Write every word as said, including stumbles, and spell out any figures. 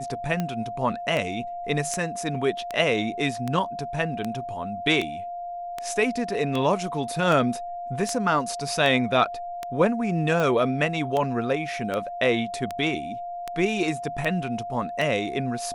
dependent upon A in a sense in which A is not dependent upon B. Stated in logical terms, this amounts to saying that when we know a many-one relation of A to B, B is dependent upon A in respect